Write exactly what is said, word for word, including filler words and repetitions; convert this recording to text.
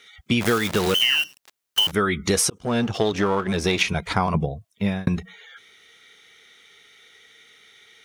be very deliberate, very disciplined, hold your organization accountable. And